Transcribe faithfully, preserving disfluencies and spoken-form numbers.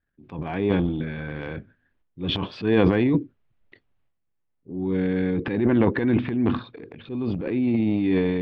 طبيعية ل- لشخصية زيه. وتقريبا لو كان الفيلم خ- خلص بأي